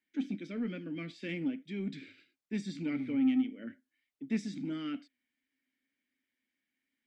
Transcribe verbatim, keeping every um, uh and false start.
Interesting, because I remember Marsh saying, like, dude, this is not going anywhere. This is not